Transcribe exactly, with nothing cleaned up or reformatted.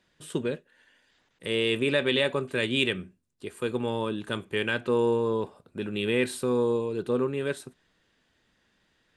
Super, eh, vi la pelea contra Jiren, que fue como el campeonato del universo, de todo el universo.